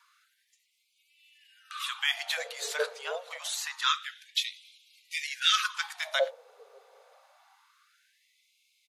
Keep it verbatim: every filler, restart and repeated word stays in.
शबेहिजा की सख्तियां कोई उससे जाके पूछे, तेरी राह तकते तक